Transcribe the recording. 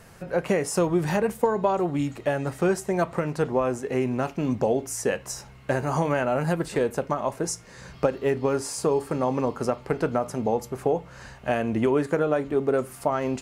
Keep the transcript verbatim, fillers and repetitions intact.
Okay, so we've had it for about a week, and the first thing I printed was a nut and bolt set. And oh man, I don't have it here, it's at my office, but it was so phenomenal because I've printed nuts and bolts before, and you always gotta like do a bit of fine